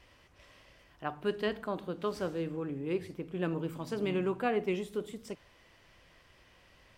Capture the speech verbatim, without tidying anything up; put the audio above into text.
Alors peut-être qu'entre-temps ça avait évolué, que c'était plus la Maury française, mais le local était juste au-dessus de ça.